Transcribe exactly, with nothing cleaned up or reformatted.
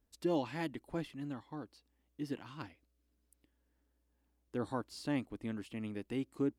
still had to question in their hearts, is it I? Their hearts sank with the understanding that they could